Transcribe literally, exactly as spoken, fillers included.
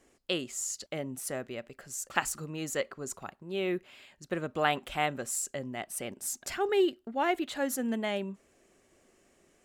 east in Serbia because classical music was quite new. It was a bit of a blank canvas in that sense. Tell me, why have you chosen the name